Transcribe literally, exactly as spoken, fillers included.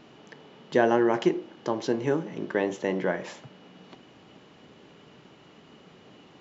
Jalan Rakit Thomson Hill and Grandstand Drive